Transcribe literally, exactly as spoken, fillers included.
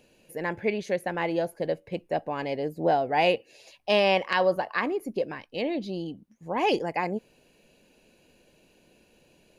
And I'm pretty sure somebody else could have picked up on it as well, right? And I was like, I need to get my energy right. Like I need